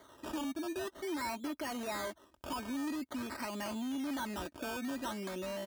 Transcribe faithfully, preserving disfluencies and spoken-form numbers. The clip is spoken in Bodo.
सानफ्रोमबो फुङाव बेकारियाव थाजिम रुटि खावनायनि मोनामनायखौ मोजां मोनो।